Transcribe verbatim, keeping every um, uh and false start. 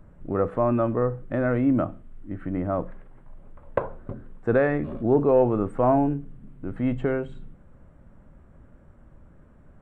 with a phone number and our email if you need help. Today we'll go over the phone, the features,